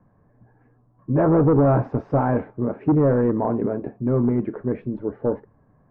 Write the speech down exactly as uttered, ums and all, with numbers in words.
Nevertheless, aside from a funerary monument, no major commissions were forthcoming.